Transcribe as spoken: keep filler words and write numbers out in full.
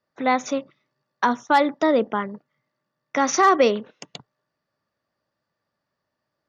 frase a falta de pan. ¡Casabe!